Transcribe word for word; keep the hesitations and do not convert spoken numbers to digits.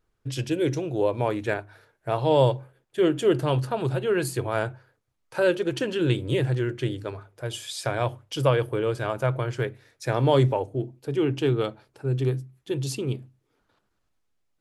只针对中国贸易战，然后就是就是汤姆，汤姆他就是喜欢他的这个政治理念，他就是这一个嘛，他想要制造业回流，想要加关税，想要贸易保护，他就是这个他的这个政治信念。